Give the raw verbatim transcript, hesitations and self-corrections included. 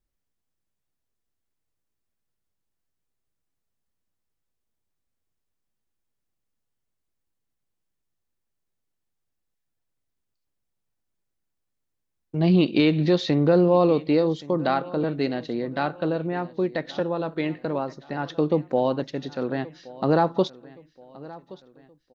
नहीं, एक जो सिंगल वॉल होती है उसको डार्क कलर देना चाहिए। डार्क कलर में आप कोई टेक्सचर वाला पेंट करवा सकते हैं, आजकल तो बहुत अच्छे अच्छे चल रहे हैं। अगर आपको